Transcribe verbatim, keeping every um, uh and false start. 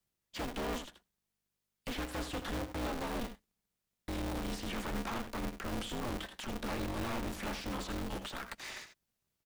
Zum Toast. Ich hab was zu trinken dabei. Leo ließ sich auf eine Parkbank plumpsen und zog drei Limonenflaschen aus seinem Rucksack.